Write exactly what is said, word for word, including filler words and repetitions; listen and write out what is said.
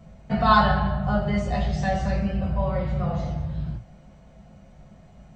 The bottom of this exercise so I can make the whole range of motion.